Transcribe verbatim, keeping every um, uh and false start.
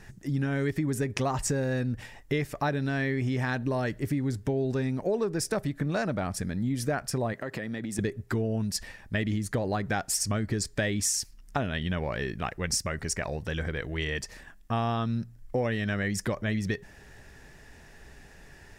you know, if he was a glutton, if, I don't know, he had like, if he was balding, all of this stuff you can learn about him and use that to like, okay, maybe he's a bit gaunt. Maybe he's got like that smoker's face. I don't know, you know what, it, like when smokers get old, they look a bit weird. Um, or, you know, maybe he's got, maybe he's a bit...